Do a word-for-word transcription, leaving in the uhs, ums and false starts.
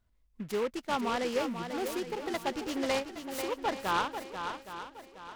ஜோதிகா மாலையை இவ்வளவு சீக்கிரத்துல கட்டிட்டீங்களே, சூப்பர்க்கா.